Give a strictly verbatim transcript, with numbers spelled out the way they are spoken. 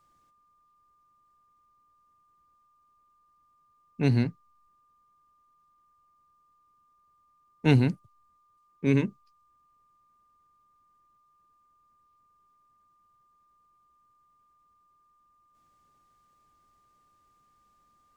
Uhum, uhum, uhum.